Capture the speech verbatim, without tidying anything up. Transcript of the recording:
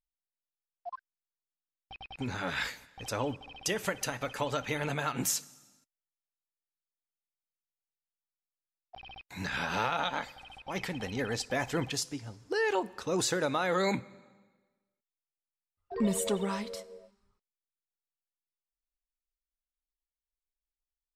It's a whole different type of cold up here in the mountains. Why couldn't the nearest bathroom just be a little closer to my room? Mister Wright?